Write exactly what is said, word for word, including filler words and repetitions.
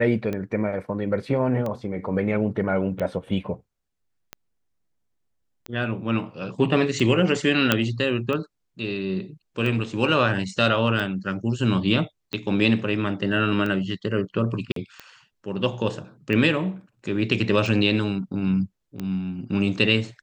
crédito en el tema del fondo de inversiones o si me convenía algún tema de algún plazo fijo. Claro, bueno, eh, justamente si vos la recibes en la billetera virtual, eh, por ejemplo, si vos la vas a necesitar ahora en transcurso en unos días, te conviene por ahí mantenerla nomás en la billetera virtual porque por dos cosas. Primero, que viste que te va rindiendo un, un, un- un interés